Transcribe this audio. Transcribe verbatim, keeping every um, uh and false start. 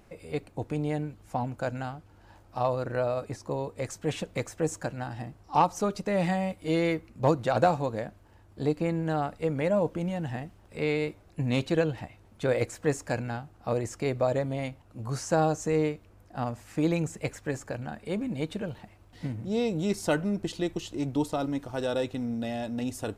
एक opinion form करना और इसको एक्सप्रेस एक्सप्रेस करना है। आप सोचते हैं ये बहुत ज़्यादा हो गया, लेकिन ये मेरा ओपिनियन है, ये नेचुरल है जो एक्सप्रेस करना और इसके बारे में गुस्सा से फीलिंग्स एक्सप्रेस करना, ये भी नेचुरल है। ये ये सडन पिछले कुछ एक दो साल में कहा जा रहा है कि नया नई सरकार